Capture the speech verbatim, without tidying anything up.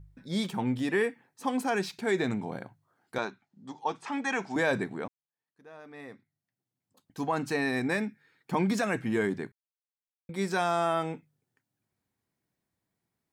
이 경기를 성사를 시켜야 되는 거예요. 그러니까 어, 상대를 구해야 되고요. 그 다음에 두 번째는 경기장을 빌려야 되고, 경기장